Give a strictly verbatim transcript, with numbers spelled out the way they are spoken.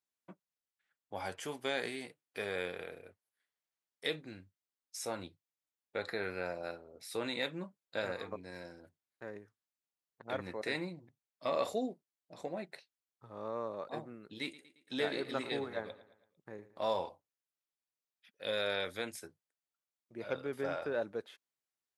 وهتشوف بقى ايه آه ابن صني. فاكر آه سوني ابنه آه اه، ابن آه ايوه، ابن عارفه، ايوه. التاني. اه اخوه، اخو مايكل. اه، اه ابن. ليه آه ليه ابن ليه اخوه ابن يعني. بقى. ايوه. اه, آه فينسنت. بيحب آه ف بنت الباتشي.